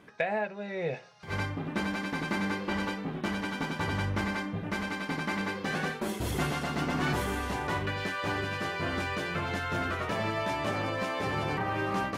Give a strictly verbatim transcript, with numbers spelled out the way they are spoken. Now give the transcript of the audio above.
Badly.